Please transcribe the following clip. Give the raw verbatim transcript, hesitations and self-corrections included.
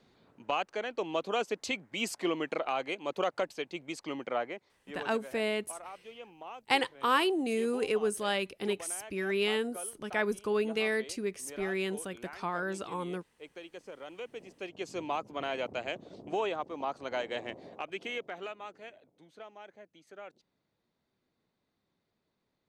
बात करें तो मथुरा से ठीक बीस किलोमीटर आगे, मथुरा कट से ठीक बीस किलोमीटर आगे, the outfits, and I knew it was like an experience, like I was going there to experience like the cars on the. एक तरीके से रनवे पे जिस तरीके से मार्क्स बनाया जाता है वो यहाँ पे मार्क्स लगाए गए हैं। अब देखिए ये पहला मार्क है, दूसरा मार्क है, तीसरा